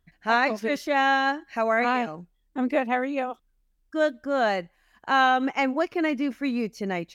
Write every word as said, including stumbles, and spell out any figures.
Hi, Trisha. How are Hi. you? I'm good. How are you? Good, good. Um, and what can I do for you tonight,